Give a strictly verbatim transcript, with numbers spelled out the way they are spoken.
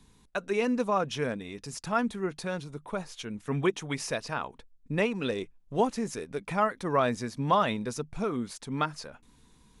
At the end of our journey, it is time to return to the question from which we set out, namely, what is it that characterizes mind as opposed to matter?